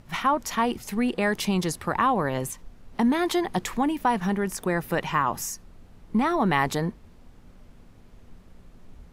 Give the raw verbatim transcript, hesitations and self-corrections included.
how tight three air changes per hour is, imagine a twenty-five hundred square foot house. Now imagine